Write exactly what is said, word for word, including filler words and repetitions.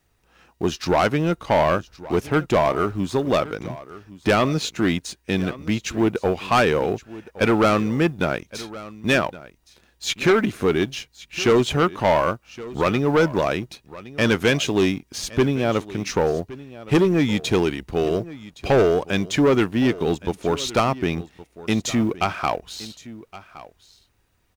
was driving a car with her daughter, who's eleven, down the streets in Beechwood, Ohio, at around midnight. Now, security footage shows her car running a red light and eventually spinning out of control, hitting a utility pole, pole and two other vehicles before stopping into a house.